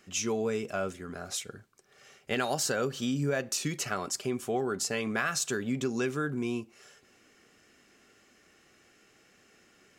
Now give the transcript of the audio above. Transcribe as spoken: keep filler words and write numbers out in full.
joy of your master. And also, he who had two talents came forward, saying, Master, you delivered me